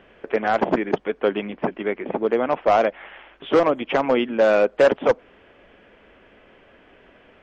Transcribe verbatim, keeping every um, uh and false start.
scatenarsi rispetto alle iniziative che si volevano fare. Sono, diciamo, il terzo